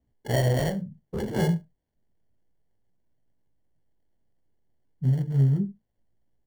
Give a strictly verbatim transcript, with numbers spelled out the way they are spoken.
É, pois é. Uhum.